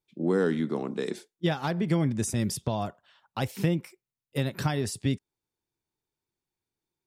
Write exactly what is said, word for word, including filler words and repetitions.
Where are you going, Dave? Yeah, I'd be going to the same spot. I think, and it kind of speaks